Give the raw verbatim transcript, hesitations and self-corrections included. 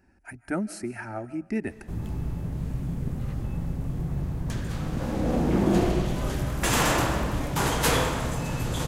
I don't see how he did it.